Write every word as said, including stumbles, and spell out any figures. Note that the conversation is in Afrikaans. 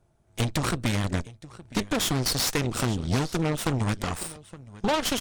En toe gebeur dit. Die persoon se stem gaan heeltemal van nooit af. Maar soos